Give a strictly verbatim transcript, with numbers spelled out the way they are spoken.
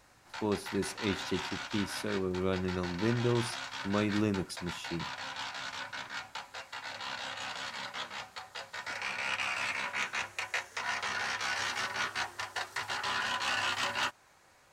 Of course, this H T T P server running on Windows, my Linux machine.